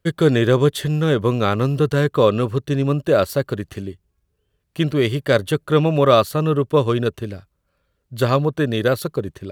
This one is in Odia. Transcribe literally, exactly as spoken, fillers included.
ଏକ ନିରବଚ୍ଛିନ୍ନ ଏବଂ ଆନନ୍ଦଦାୟକ ଅନୁଭୂତି ନିମନ୍ତେ ଆଶା କରିଥିଲି, କିନ୍ତୁ ଏହି କାର୍ଯ୍ୟକ୍ରମ ମୋର ଆଶାନୁରୂପ ହୋଇନଥିଲା, ଯାହା ମୋତେ ନିରାଶ କରିଥିଲା।